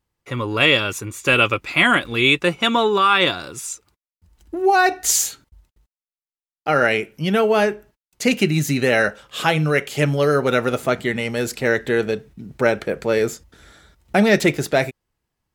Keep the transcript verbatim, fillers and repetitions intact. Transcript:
Himalayas instead of apparently the Himalayas. What? All right, you know what? Take it easy there, Heinrich Himmler, or whatever the fuck your name is, character that Brad Pitt plays. I'm going to take this back.